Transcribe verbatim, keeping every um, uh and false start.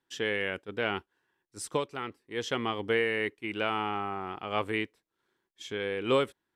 שאתה יודע, זה סקוטלנד, יש שם הרבה קהילה ערבית שלא